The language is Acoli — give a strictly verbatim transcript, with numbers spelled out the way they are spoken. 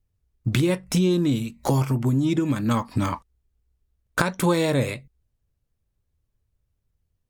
Byek tye ni koto bunyido manok nok. Ka twere